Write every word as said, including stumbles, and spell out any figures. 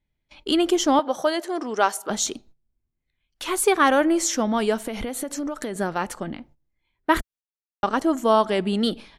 اینه که شما با خودتون رو راست باشین. کسی قرار نیست شما یا فهرستتون رو قضاوت کنه. وقتی واقعیت و واقع بینی